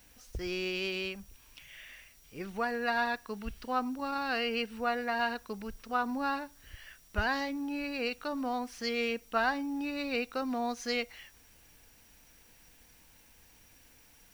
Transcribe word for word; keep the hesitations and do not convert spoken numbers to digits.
Et voilà qu'au bout de trois mois, et voilà qu'au bout de trois mois, panier commencé, panier commencé.